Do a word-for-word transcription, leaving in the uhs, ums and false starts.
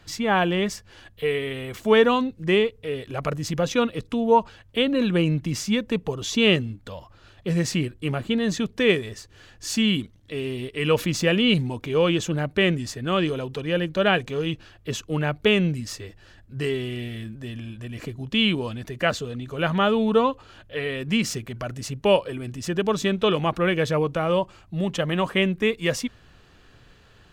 iniciales eh, fueron de, eh, la participación estuvo en el veintisiete por ciento. Es decir, imagínense ustedes, si eh, el oficialismo, que hoy es un apéndice, ¿no? Digo, la autoridad electoral, que hoy es un apéndice de, del, del Ejecutivo, en este caso de Nicolás Maduro, eh, dice que participó el veintisiete por ciento, lo más probable es que haya votado mucha menos gente y así...